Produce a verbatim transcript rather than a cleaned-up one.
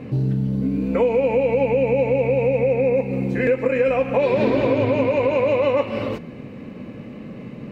Non, tu es pris à la porte.